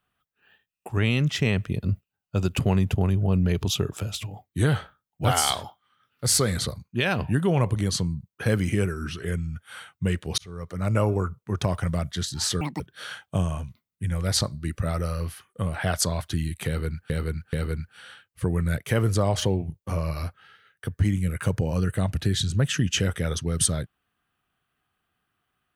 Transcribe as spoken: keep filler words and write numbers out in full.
grand champion of the twenty twenty-one Maple Syrup Festival. Yeah. Wow. That's, that's saying something. Yeah. You're going up against some heavy hitters in maple syrup. And I know we're, we're talking about just this syrup, but, um, you know, that's something to be proud of. Uh, hats off to you, Kevin, Kevin, Kevin, for winning that. Kevin's also uh, competing in a couple other competitions. Make sure you check out his website.